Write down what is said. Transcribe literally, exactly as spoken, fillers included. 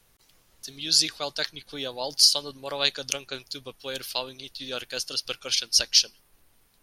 The music, while technically a waltz, sounded more like a drunken tuba player falling into the orchestra's percussion section.